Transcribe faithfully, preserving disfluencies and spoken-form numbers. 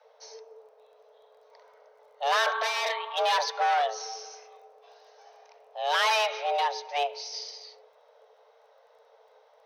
laughter in your scars, life in your strings.